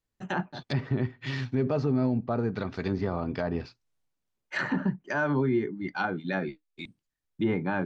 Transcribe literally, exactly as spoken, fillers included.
De paso me hago un par de transferencias bancarias. Ah, muy bien, bien, hábil, hábil. Bien, hábil.